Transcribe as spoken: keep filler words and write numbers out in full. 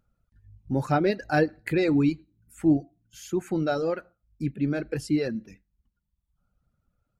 Mohamed Al-Krewi fu su fundador y primer presidente.